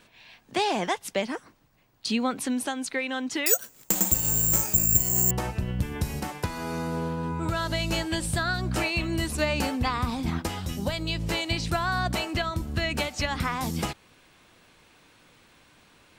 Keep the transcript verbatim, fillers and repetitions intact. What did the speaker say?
There, that's better. Do you want some sunscreen on too? Rubbing in the sun cream this way and that. When you finish rubbing, don't forget your hat.